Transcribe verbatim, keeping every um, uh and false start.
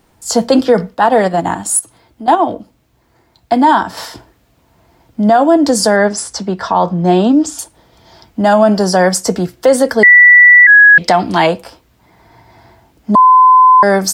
to think you're better than us. No, enough. No one deserves to be called names. No one deserves to be physically don't like. No one deserves